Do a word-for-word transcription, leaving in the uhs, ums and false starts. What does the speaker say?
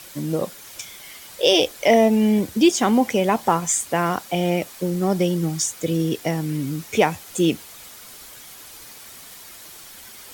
E, ehm, diciamo che la pasta è uno dei nostri, ehm, piatti